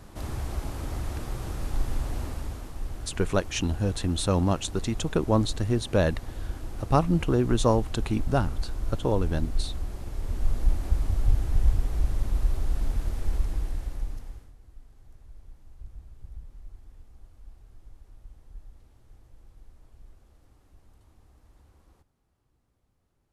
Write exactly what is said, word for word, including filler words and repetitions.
This reflection hurt him so much that he took at once to his bed, apparently resolved to keep that, at all events.